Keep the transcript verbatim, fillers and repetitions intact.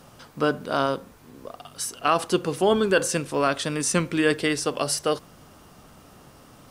But uh, after performing that sinful action, it's simply a case of astaghfirullah.